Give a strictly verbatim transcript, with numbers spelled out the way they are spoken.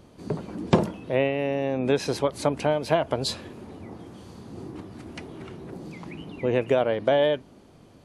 And this is what sometimes happens. We have got a bad